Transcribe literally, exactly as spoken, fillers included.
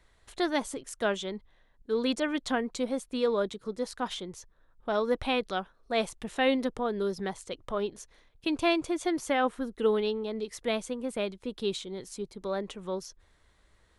After this excursion, the leader returned to his theological discussions, while the pedlar, less profound upon those mystic points, contented himself with groaning and expressing his edification at suitable intervals.